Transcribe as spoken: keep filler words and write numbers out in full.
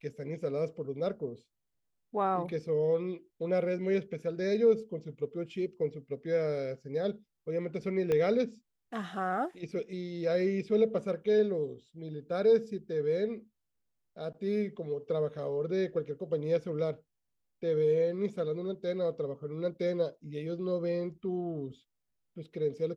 que están instaladas por los narcos. Wow. Y que son una red muy especial de ellos, con su propio chip, con su propia señal. Obviamente son ilegales. Ajá. Y, su, y ahí suele pasar que los militares, si te ven a ti como trabajador de cualquier compañía de celular, te ven instalando una antena o trabajando en una antena y ellos no ven tus, tus credenciales